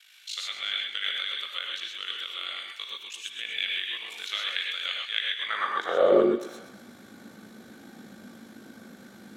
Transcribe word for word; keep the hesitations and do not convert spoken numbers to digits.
Näin periaatteessa iltapäivisin pyöritellään totutusti menneiden viikon uutisaiheita ja jääkiekon M M-kisoja.